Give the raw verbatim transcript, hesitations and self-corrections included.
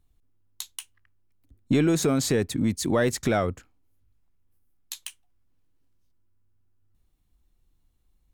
Yellow sunset with white cloud.